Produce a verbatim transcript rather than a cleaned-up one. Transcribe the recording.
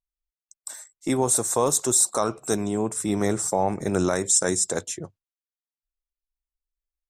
He was the first to sculpt the nude female form in a life-size statue.